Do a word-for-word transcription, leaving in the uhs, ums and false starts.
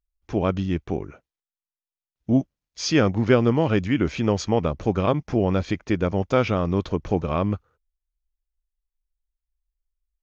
pour habiller Paul. Ou, si un gouvernement réduit le financement d'un programme pour en affecter davantage à un autre programme,